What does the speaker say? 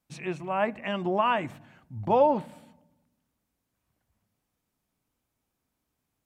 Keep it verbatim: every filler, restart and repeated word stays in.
is light and life. Both